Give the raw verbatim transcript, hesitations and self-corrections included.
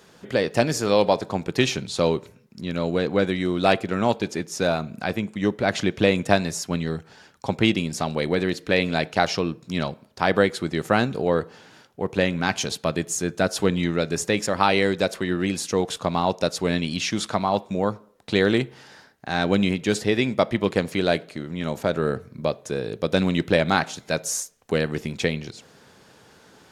Play tennis is all about the competition. So, you know, wh- whether you like it or not, it's it's. Um, I think you're actually playing tennis when you're competing in some way. Whether it's playing like casual, you know, tie breaks with your friend, or or playing matches. But it's it, that's when you uh, the stakes are higher. That's where your real strokes come out. That's when any issues come out more clearly. Uh, when you're just hitting, but people can feel like, you know, Federer. But uh, but then when you play a match, that's where everything changes.